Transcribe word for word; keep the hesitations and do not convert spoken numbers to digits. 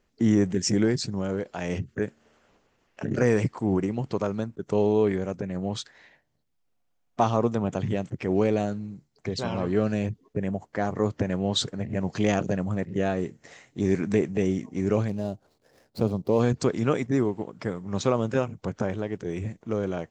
Y desde el siglo diecinueve a este, redescubrimos totalmente todo y ahora tenemos pájaros de metal gigantes que vuelan, que son Claro. aviones, tenemos carros, tenemos energía nuclear, tenemos energía hi- hidr- de, de hidrógeno, o sea, son todos estos, y no, y te digo co- que no solamente la respuesta es la que te dije, lo de la